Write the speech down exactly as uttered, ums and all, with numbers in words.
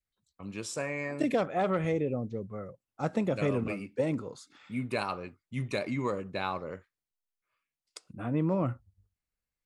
I'm just saying. I don't think I've ever hated on Joe Burrow. I think I've no, hated on the Bengals. You doubted. You da- You were a doubter. Not anymore.